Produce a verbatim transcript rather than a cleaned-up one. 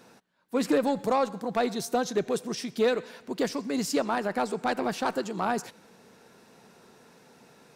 Foi que levou o pródigo para um país distante, depois para o chiqueiro, porque achou que merecia mais, a casa do pai estava chata demais.